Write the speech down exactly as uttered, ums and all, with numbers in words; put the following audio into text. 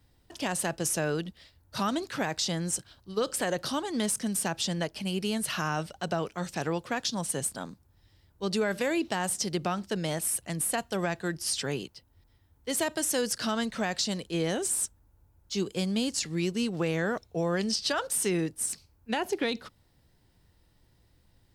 Podcast episode, Common Corrections, looks at a common misconception that Canadians have about our federal correctional system. We'll do our very best to debunk the myths and set the record straight. This episode's common correction is, do inmates really wear orange jumpsuits? That's a great question.